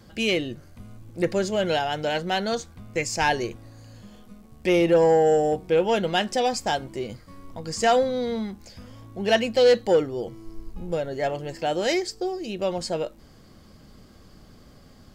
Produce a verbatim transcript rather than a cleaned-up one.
piel. Después, bueno, lavando las manos te sale. Pero, pero bueno, mancha bastante. Aunque sea un, un granito de polvo. Bueno, ya hemos mezclado esto y vamos a...